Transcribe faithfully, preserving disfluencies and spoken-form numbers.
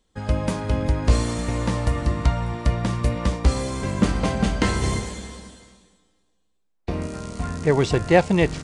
There was a definite